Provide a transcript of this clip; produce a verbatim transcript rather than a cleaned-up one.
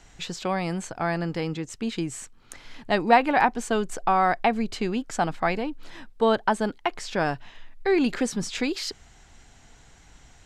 Historians are an endangered species. Now, regular episodes are every two weeks on a Friday, but as an extra early Christmas treat,